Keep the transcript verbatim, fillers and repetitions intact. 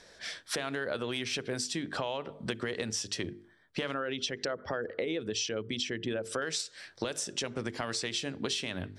founder of the Leadership Institute called the Grit Institute. If you haven't already checked out part A of the show, be sure to do that first. Let's jump into the conversation with Shannon.